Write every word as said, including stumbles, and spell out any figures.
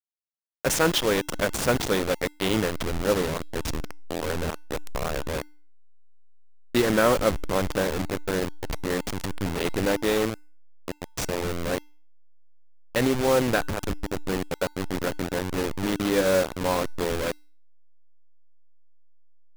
essentially, it's essentially like a game engine really on P S four and now P S five. Like, the amount of content and different experiences you can make in that game is insane. Like, anyone that hasn't seen the thing, I definitely recommend it. Media, module, like,